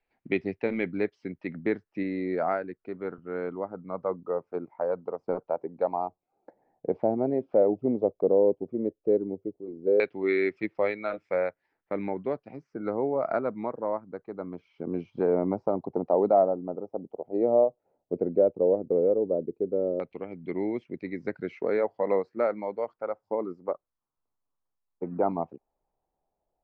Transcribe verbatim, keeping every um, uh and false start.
بتهتم بلبس، انت كبرتي، عقلك كبر، الواحد نضج في الحياة الدراسية بتاعت الجامعة. فاهماني؟ ف... وفي مذكرات وفي ميد ترم وفي كويزات وفي فاينل. ف... فالموضوع تحس اللي هو قلب مرة واحدة كده. مش مش مثلا كنت متعودة على المدرسة بتروحيها وترجعي تروحي تغيري وبعد كده تروحي الدروس وتيجي تذاكري شوية وخلاص. لا، الموضوع اختلف خالص بقى في الجامعة.